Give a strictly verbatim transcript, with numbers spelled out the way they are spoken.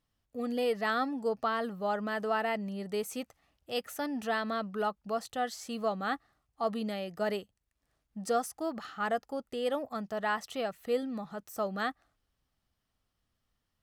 उनले राम गोपाल वर्माद्वारा निर्देशित action drama blockbuster शिवमा अभिनय गरे, जसको भारतको तेह्रौँ अन्तर्राष्ट्रिय फिल्म महोत्सवमा